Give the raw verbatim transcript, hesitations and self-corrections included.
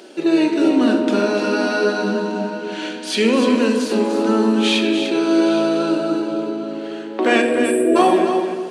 Rega matar, se o resto não chegar.